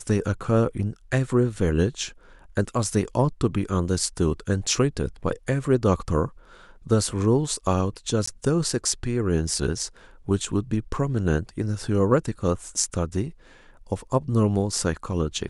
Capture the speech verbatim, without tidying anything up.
they occur in every village, and as they ought to be understood and treated by every doctor, thus rules out just those experiences which would be prominent in a theoretical study of abnormal psychology.